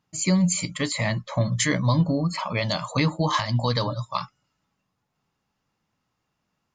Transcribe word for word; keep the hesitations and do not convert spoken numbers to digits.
兴起之前统治蒙古草原的回鹘汗国的文化。